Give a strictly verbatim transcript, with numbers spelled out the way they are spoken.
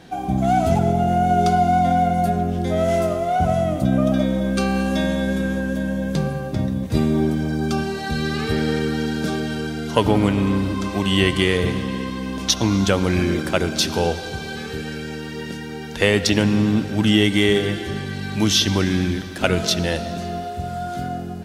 허공은 우리에게 청정을 가르치고 대지는 우리에게 무심을 가르치네.